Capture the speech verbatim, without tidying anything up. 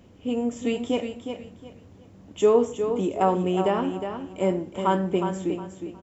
Heng Swee Keat, Jose D'Almeida, and Tan Beng Swee.